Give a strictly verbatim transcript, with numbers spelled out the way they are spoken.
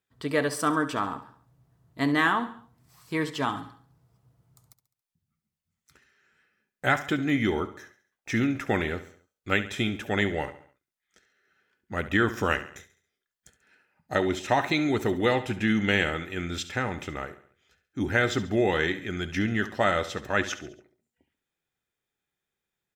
to get a summer job. And now, here's John. Afton, New York, June twentieth, nineteen twenty-one. My dear Frank, I was talking with a well-to-do man in this town tonight who has a boy in the junior class of high school.